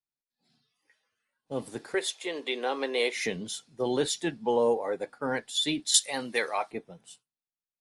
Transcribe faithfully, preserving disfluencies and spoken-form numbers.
Of the Christian denominations, the listed below are the current seats and their occupants.